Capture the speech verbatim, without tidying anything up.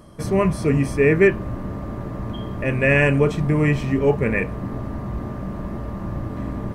This one, so you save it, and then what you do is you open it.